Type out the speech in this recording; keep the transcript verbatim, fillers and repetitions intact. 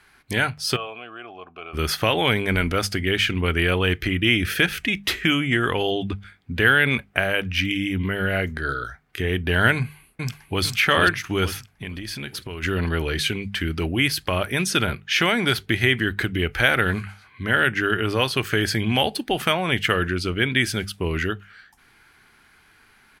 Yeah, so let me read a little bit of this. Following an investigation by the L A P D, fifty-two-year-old Darren Adjimerager, okay, Darren, was charged with indecent exposure in relation to the Wi Spa incident. Showing this behavior could be a pattern, Merager is also facing multiple felony charges of indecent exposure